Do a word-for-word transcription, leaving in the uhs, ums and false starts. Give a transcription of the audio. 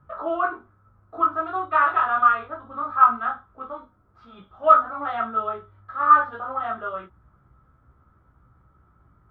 คุณคุณจะไม่ต้องการหน้ากากอนามัยถ้าคุณต้องทำนะคุณต้องฉีดพ่นทั้งโรงแรมเลยฆ่าเชื้อทั้งโรงแรมเลย